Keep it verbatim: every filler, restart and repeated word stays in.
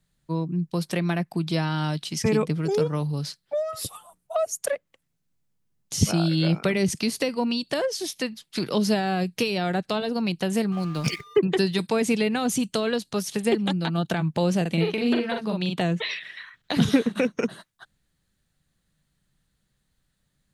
Un postre maracuyá, cheesecake Pero de un, frutos rojos. un solo postre. Sí, pero Varga. es que usted gomitas, usted, o sea, que ahora todas las gomitas del mundo. Entonces yo puedo decirle, no, sí, todos los postres del mundo, no, tramposa, tiene que elegir unas gomitas.